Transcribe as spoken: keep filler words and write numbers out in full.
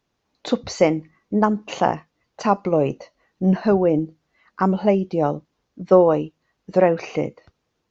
Twpsyn, nantlle, tabloid, nhywyn, amhleidiol, ddoe, ddrewllyd.